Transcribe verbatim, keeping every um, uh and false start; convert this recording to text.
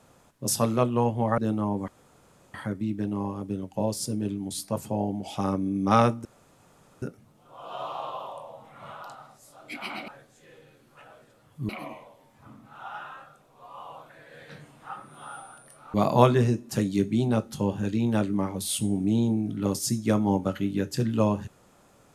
وصلى الله علينا وحبيبنا أبي القاسم المصطفى محمد وآله الطيبين الطاهرين المعصومين لا سيما بقية الله